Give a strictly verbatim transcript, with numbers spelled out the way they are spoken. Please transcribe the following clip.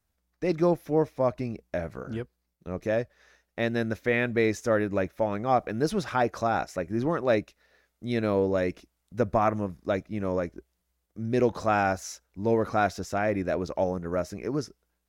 they'd go for fucking ever. Yep. Okay. And then the fan base started like falling off. And this was high class. Like these weren't like, you know, like the bottom of like, you know, like middle class, lower class society that was all into wrestling. It was